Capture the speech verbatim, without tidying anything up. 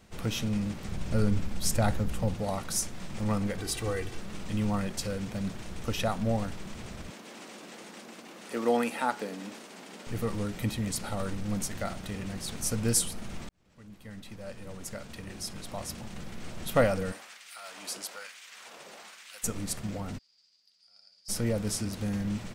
pushing a stack of twelve blocks and one of them got destroyed and you wanted to then push out more, it would only happen if it were continuous powered once it got updated next to it. So this wouldn't guarantee that it always got updated as soon as possible. There's probably other uh, uses, but that's at least one. Uh, so yeah, this has been